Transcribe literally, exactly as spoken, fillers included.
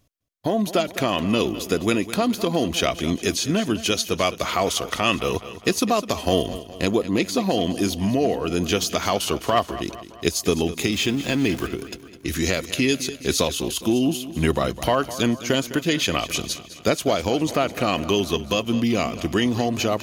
Homes dot com knows that when it comes to home shopping, it's never just about the house or condo. It's about the home. And what makes a home is more than just the house or property. It's the location and neighborhood. If you have kids, it's also schools, nearby parks, and transportation options. That's why Homes dot com goes above and beyond to bring home shoppers